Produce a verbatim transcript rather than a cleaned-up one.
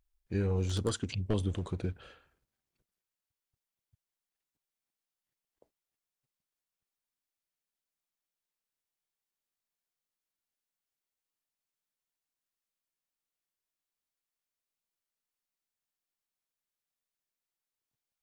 Et euh, je sais pas ce que tu en penses de ton côté.